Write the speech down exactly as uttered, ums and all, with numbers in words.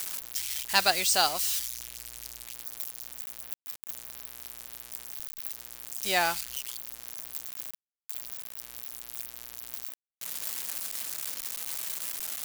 How about yourself? Yeah.